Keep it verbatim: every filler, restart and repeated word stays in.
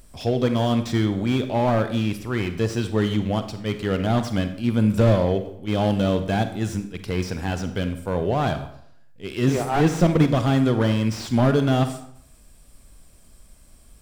holding on to we are E three. This is where you want to make your announcement, even though we all know that isn't the case and hasn't been for a while. Is yeah, is somebody behind the reins smart enough